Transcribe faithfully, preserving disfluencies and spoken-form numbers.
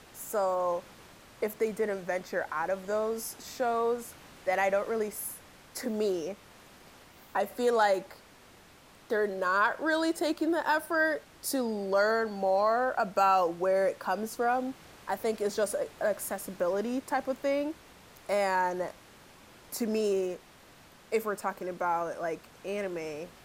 So if they didn't venture out of those shows, then I don't really, to me, I feel like they're not really taking the effort to learn more about where it comes from. I think it's just an accessibility type of thing. And to me, if we're talking about like anime,